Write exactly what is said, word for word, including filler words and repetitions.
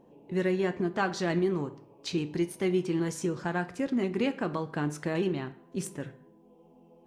Вероятно, также Аминот, чей представитель носил характерное греко-балканское имя – Истер.